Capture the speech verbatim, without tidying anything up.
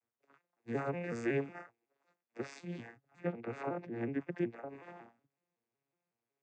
Wir haben gesehen, dass Sie Ihren Befragen bedient haben.